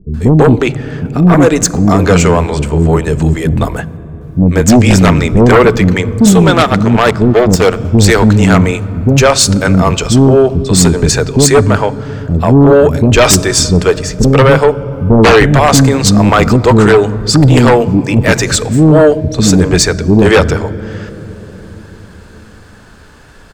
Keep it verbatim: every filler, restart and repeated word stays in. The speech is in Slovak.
bomby a americkú angažovanosť vo vojne vo Vietname. Medzi významnými teoretikmi sú mená ako Michael Walzer s jeho knihami Just and Unjust War zo sedemdesiatsedem a War and Justice z dvetisícjeden, Barry Paskins a Michael Dockrell s knihou The Ethics of War zo sedemdesiatdeväť.